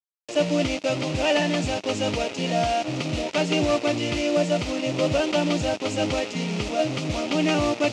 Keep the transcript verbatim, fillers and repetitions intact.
Sapulika kukala na zako zakwatila mukazi wokwatiliwa sapulika banga muzapo zakwatiliwa mwamuna wokwatiliwa